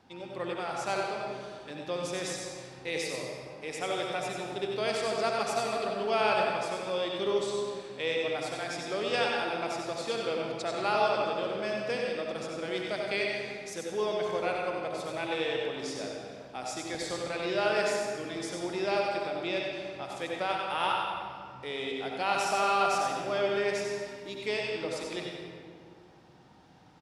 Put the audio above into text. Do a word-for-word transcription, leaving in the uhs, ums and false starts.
ningún problema de asalto. Entonces, eso, es algo que está circunscrito a eso. Ya ha pasado en otros lugares, pasó en Godoy Cruz eh, con la zona de ciclovía. La situación, lo hemos charlado anteriormente en otras entrevistas, que se pudo mejorar con personal policial. Así que son realidades de una inseguridad que también afecta a, eh, a casas, a inmuebles, y que los ciclistas